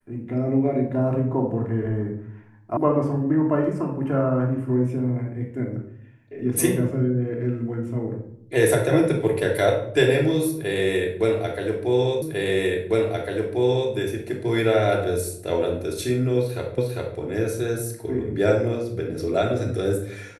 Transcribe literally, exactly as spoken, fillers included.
en cada lugar, en cada rincón, porque ah, cuando son un mismo país son muchas influencias externas y eso es lo que Sí, hace el buen sabor. exactamente, porque acá tenemos, eh, bueno, acá yo puedo, eh, bueno, acá yo puedo decir que puedo ir a restaurantes chinos, japos, japoneses, Sí, colombianos, venezolanos, entonces